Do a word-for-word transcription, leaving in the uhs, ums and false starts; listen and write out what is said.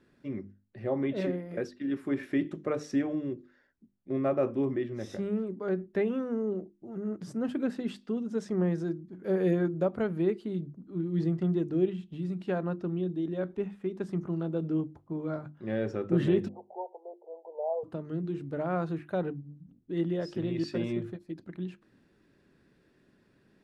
Sim, realmente É, parece que ele foi feito para ser um, um nadador mesmo, né, cara? sim, eh, tem um, um- não chega a ser estudos assim, mas é, é, dá pra ver que os entendedores dizem que a anatomia dele é a perfeita assim para um nadador, porque a, É, o jeito exatamente. do corpo meio triangular, o tamanho dos braços, cara, ele aquele Sim, ali parece que ele sim. foi feito para aquele esporte.